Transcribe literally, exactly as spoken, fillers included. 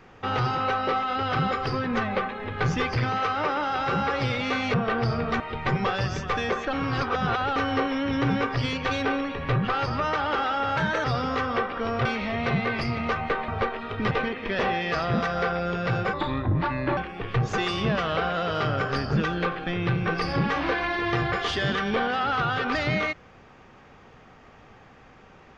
आपने सिखाई मस्त संगवान की इन हवाओं को है क्या सियाह जुल्फें शर्म